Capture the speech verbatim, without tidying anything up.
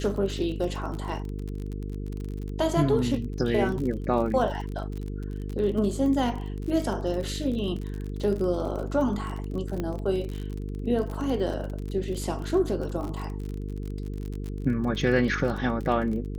是会是一个常态，大家都是这样过来的、嗯、就是你现在越早的适应这个状态，你可能会越快的就是享受这个状态。嗯，我觉得你说的很有道理。